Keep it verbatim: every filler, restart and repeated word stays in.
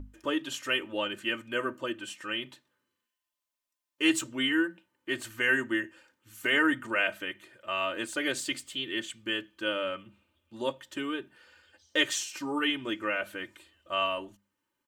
play Distraint one. If you have never played Distraint, it's weird. It's very weird. Very graphic. Uh, it's like a sixteen-ish bit um, look to it. Extremely graphic. Uh,